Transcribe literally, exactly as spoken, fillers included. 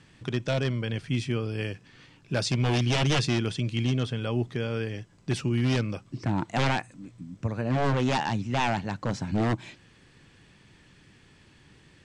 Concretar en beneficio de las inmobiliarias y de los inquilinos en la búsqueda de, de su vivienda. Está. Ahora, por lo general veía aisladas las cosas, ¿no?